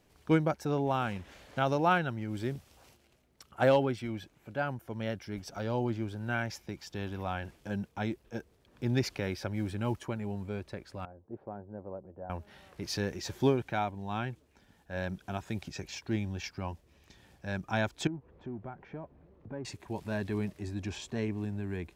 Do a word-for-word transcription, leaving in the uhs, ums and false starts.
Going back to the line. Now the line I'm using, I always use, for down for my edge rigs, I always use a nice thick sturdy line, and I, uh, in this case I'm using oh twenty-one Vertex line. This line's never let me down. It's a, it's a fluorocarbon line, um, and I think it's extremely strong. Um, I have two, two back shot. Basically what they're doing is they're just stabling the rig.